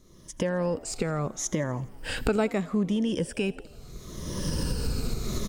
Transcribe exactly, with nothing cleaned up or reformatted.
Sterile, sterile, sterile. But like a Houdini escape